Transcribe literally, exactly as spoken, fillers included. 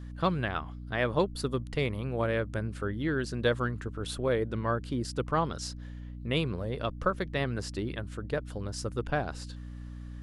Come now, I have hopes of obtaining what I have been for years endeavoring to persuade the Marquise to promise, namely, a perfect amnesty and forgetfulness of the past.